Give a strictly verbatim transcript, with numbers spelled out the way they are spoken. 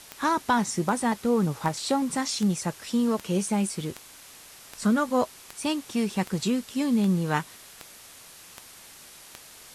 ハーパースバザー等のファッション雑誌に作品を掲載する。その後、せんきゅうひゃくじゅうきゅうねんには